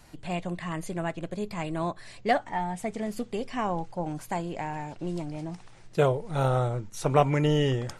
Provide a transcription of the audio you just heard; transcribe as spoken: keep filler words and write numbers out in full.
แพทองทานซินวัตอยู่ในประเทศไทยเนาะแล้วเอ่อไซเจริญสุขเด้ข่าวของไซอ่ามีหยังแน่เนาะเจ้าอ่าสำหรับมื้อนี้